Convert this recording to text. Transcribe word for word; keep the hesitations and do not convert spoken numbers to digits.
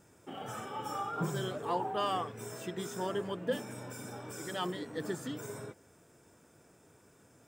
আমাদের আওতা সিটি শহরের মধ্যে এখানে আমি এসেছি।